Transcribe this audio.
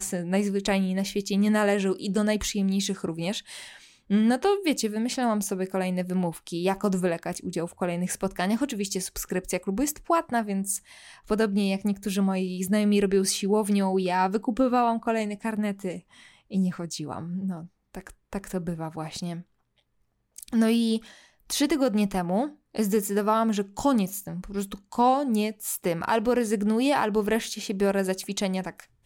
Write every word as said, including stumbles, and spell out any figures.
najzwyczajniej na świecie nie należył i do najprzyjemniejszych również, no to wiecie, wymyślałam sobie kolejne wymówki, jak odwlekać udział w kolejnych spotkaniach. Oczywiście subskrypcja klubu jest płatna, więc podobnie jak niektórzy moi znajomi robią z siłownią, ja wykupywałam kolejne karnety i nie chodziłam. No, tak, tak to bywa właśnie. No i trzy tygodnie temu zdecydowałam, że koniec z tym, po prostu koniec z tym. Albo rezygnuję, albo wreszcie się biorę za ćwiczenia tak